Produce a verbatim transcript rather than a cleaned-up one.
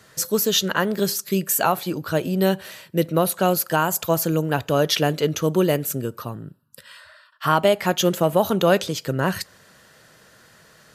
des russischen Angriffskriegs auf die Ukraine mit Moskaus Gasdrosselung nach Deutschland in Turbulenzen gekommen. Habeck hat schon vor Wochen deutlich gemacht,